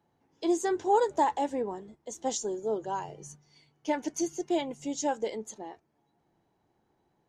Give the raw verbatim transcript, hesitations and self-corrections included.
It is important that everyone, especially little guys, can participate in the future of the Internet.